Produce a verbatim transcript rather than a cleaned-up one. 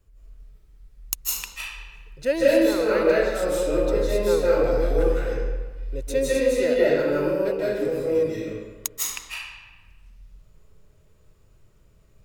Jamestown agye so no Jamestown wɔ ne tenten yɛ anam ɛda foforo.